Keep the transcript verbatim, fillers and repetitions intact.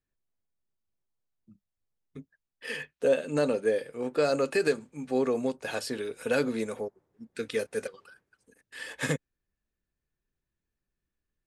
だなので、僕はあの手でボールを持って走るラグビーの方を一時やってたことある。